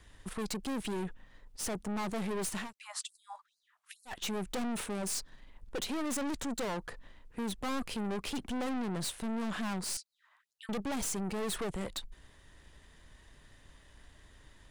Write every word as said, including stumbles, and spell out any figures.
free to give you," said the mother, who was the happiest of all, "for that you have done for us. But here is a little dog, whose barking will keep loneliness from your house, and a blessing goes with it."